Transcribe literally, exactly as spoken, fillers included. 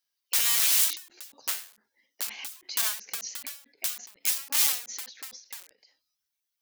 In Indonesian folklore, the hantu is considered as an inborn ancestral spirit.